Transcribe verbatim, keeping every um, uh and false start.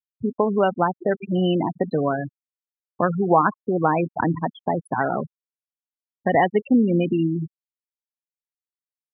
people who have left their pain at the door, or who walk through life untouched by sorrow. But as a community,